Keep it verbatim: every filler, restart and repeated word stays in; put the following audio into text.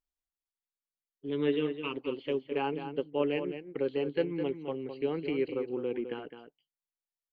La major part dels seus grans de pol·len presenten malformacions i irregularitats.